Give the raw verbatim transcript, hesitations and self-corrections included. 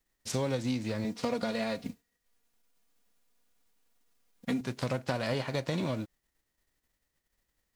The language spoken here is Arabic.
بس هو لذيذ يعني، اتفرج عليه عادي. انت اتفرجت على اي حاجة تاني ولا؟